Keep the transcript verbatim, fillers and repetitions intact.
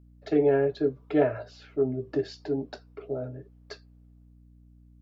Letting out of gas from the distant planet.